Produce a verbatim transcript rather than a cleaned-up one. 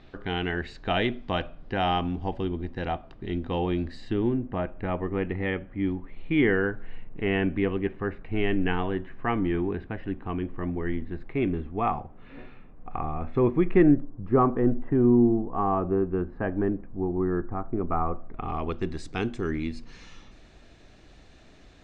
on our Skype, but um, hopefully we'll get that up and going soon. But uh, we're glad to have you here and be able to get first-hand knowledge from you, especially coming from where you just came as well. Uh, so if we can jump into uh, the, the segment where we were talking about uh, with the dispensaries.